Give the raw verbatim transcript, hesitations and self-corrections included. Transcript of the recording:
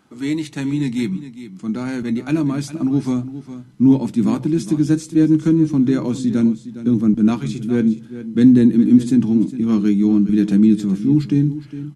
wenig Termine geben. Von daher werden die allermeisten Anrufer nur auf die Warteliste gesetzt werden können, von der aus sie dann irgendwann benachrichtigt werden, wenn denn im Impfzentrum ihrer Region wieder Termine zur Verfügung stehen.